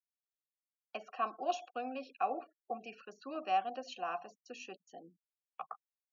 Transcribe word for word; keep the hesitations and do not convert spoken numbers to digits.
Es kam ursprünglich auf, um die Frisur während des Schlafes zu schützen.